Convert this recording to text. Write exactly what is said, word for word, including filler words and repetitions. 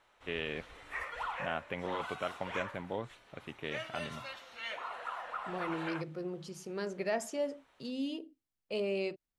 Eh, nada, tengo total confianza en vos, así que ánimo. Bueno, Miguel, pues muchísimas gracias y eh,